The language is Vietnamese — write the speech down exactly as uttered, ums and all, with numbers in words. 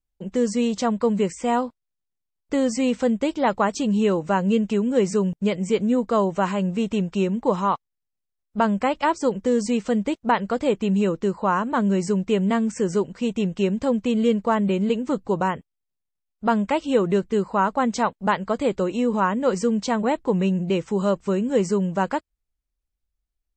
Tư duy trong công việc ét e o. Tư duy phân tích là quá trình hiểu và nghiên cứu người dùng, nhận diện nhu cầu và hành vi tìm kiếm của họ. Bằng cách áp dụng tư duy phân tích, bạn có thể tìm hiểu từ khóa mà người dùng tiềm năng sử dụng khi tìm kiếm thông tin liên quan đến lĩnh vực của bạn. Bằng cách hiểu được từ khóa quan trọng, bạn có thể tối ưu hóa nội dung trang web của mình để phù hợp với người dùng và các